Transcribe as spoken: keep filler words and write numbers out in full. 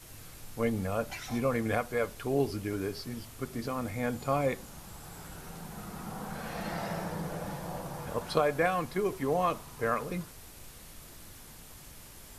wing nuts. You don't even have to have tools to do this. You just put these on hand tight. Upside down too if you want, apparently.